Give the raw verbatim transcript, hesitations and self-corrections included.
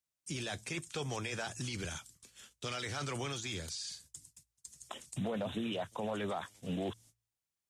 y la criptomoneda Libra. Don Alejandro, buenos días. Buenos días, ¿cómo le va? Un gusto.